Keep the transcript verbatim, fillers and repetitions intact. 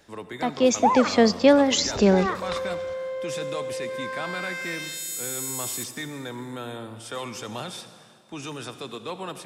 Так, если ты все сделаешь, сделай. Τους εντόπισε εκεί η κάμερα και ε, μας συστήνουν σε όλους εμάς που ζούμε σε αυτόν τον τόπο να